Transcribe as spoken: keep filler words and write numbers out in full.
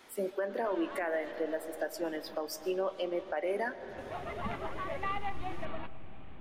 Se encuentra ubicada entre las estaciones Faustino M. Parera